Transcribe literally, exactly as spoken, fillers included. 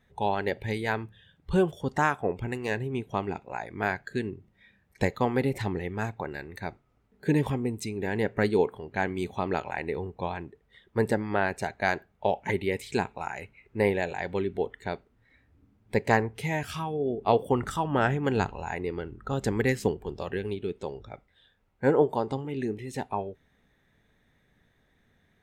องค์กรเนี่ยพยายามเพิ่มโควต้าของพนักงานให้มีความหลากหลายมากขึ้นแต่ก็ไม่ได้ทำอะไรมากกว่านั้นครับคือในความเป็นจริงแล้วเนี่ยประโยชน์ของการมีความหลากหลายในองค์กรมันจะมาจากการออกไอเดียที่หลากหลายในหลายๆบริบทครับแต่การแค่เข้าเอาคนเข้ามาให้มันหลากหลายเนี่ยมันก็จะไม่ได้ส่งผลต่อเรื่องนี้โดยตรงครับดังนั้นองค์กรต้องไม่ลืมที่จะเอา